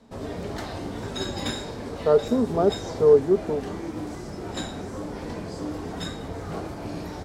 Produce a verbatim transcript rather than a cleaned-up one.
Хочу знать все, ютуб.